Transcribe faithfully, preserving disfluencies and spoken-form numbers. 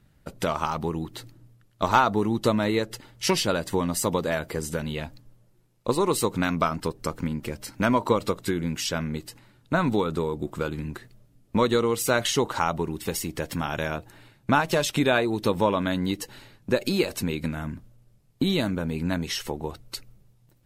a háborút. A háborút, amelyet sose lett volna szabad elkezdenie. Az oroszok nem bántottak minket, nem akartak tőlünk semmit, nem volt dolguk velünk. Magyarország sok háborút veszített már el. Mátyás király óta valamennyit, de ilyet még nem. Ilyenbe még nem is fogott.